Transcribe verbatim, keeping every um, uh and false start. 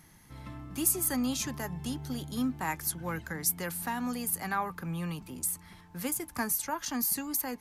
This is an issue that deeply impacts workers, their families, and our communities. Visit construction suicide